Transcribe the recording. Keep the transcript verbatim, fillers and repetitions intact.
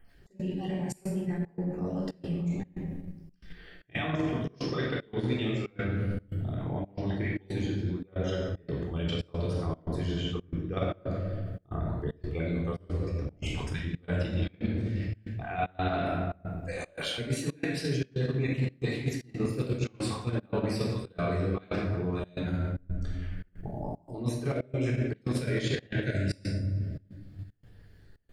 ktorý rastliny nám bolo to je možné. Ja mám to trošku aj tak rozviniem, že mám niekedy pocit, že tí ľudia, že je to pomerne často otázka, mám pocit, že to ľudia a keď to plení opravdu, to môžeš potvoriť, vrátiť neviem. A však by si len myslel, že to je nejaký technicky dostatočný schopné, dalo by sa to zrealizovať, ale ono zdravím, že pri tom sa riešia nejaká výsledka.